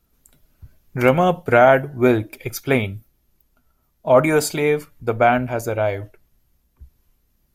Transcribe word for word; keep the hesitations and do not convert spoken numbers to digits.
Drummer Brad Wilk explained, Audioslave, the band has arrived.